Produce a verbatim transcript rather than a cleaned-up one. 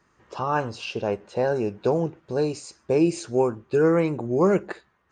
Times should I tell you don't play Spacewar during work?